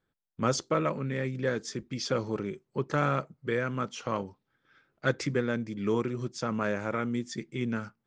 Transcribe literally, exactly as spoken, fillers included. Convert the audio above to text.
Masepala o ne a ile a tshepisa hore o tla beha matshwao a thibelang dilori ho tsamaya hara metse ena